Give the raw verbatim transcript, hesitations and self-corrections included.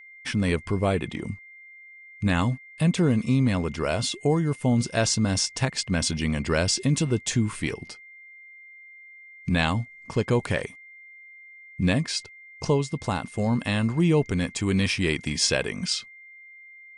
they have provided you. Now, enter an email address or your phone's S M S text messaging address into the To field. Now, click OK. Next, close the platform and reopen it to initiate these settings.